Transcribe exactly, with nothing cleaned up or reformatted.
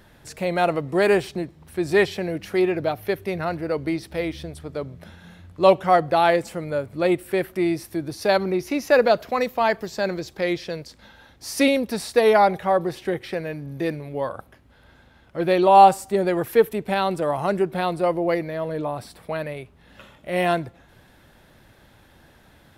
This came out of a British physician who treated about fifteen hundred obese patients with a low-carb diets from the late fifties through the seventies. He said about twenty-five percent of his patients seemed to stay on carb restriction and didn't work. Or they lost, you know, they were fifty pounds or one hundred pounds overweight and they only lost twenty. And